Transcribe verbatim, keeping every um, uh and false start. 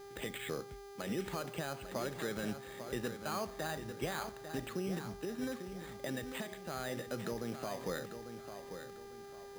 picture. My new podcast, Product Driven, is about that gap between the business and the tech side of building software.